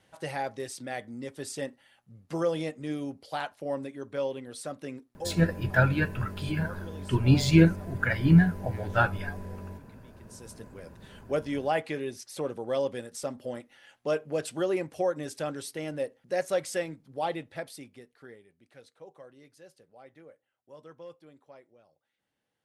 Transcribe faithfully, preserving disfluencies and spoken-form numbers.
to have this magnificent, brilliant new platform that you're building or something. Italia, Turquía, Tunisia, Ucrania o Moldavia. Consistent with whether you like it is sort of irrelevant at some point, but what's really important is to understand that that's like saying, why did Pepsi get created? Because Coke already existed. Why do it? Well, they're both doing quite well.